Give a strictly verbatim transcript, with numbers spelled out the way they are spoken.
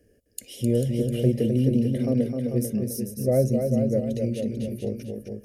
Here he played the leading comic business, rising in reputation and fortune.